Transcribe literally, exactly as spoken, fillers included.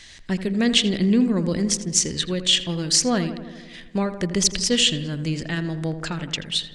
I could mention innumerable instances which, although slight, mark the disposition of these amiable cottagers.